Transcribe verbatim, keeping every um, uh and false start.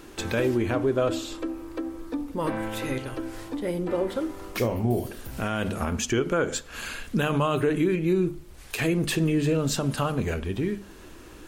Today we have with us Margaret Taylor, Jane Bolton, John Ward, and I'm Stuart Burks. Now, Margaret, you, you came to New Zealand some time ago, did you?